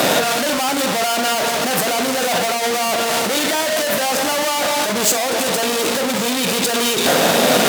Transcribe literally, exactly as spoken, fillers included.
नहीं वहां नहीं पढ़ाना, मैं फलानी जगह पढ़ाऊंगा। मिल गए, फैसला हुआ, कभी शौहर की चली, कभी बीवी की चली।